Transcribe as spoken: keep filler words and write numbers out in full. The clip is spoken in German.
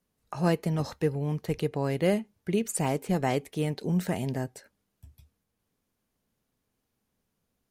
heute noch bewohnte Gebäude blieb seither weitgehend unverändert.